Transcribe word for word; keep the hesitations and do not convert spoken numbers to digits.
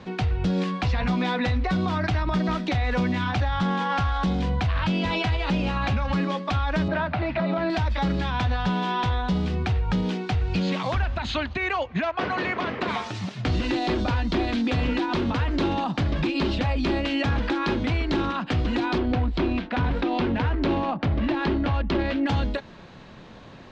Ya no me hablen de amor, de amor no quiero nada. Ay, ay, ay, ay, ay. No vuelvo para atrás ni caigo en la carnada. Y si ahora estás soltero, la mano levanta. Levanten bien la mano, D J en la cabina, la música sonando, la noche no te...